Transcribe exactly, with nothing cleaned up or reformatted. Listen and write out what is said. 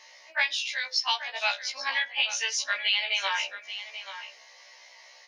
French troops halted about two hundred paces from the enemy line.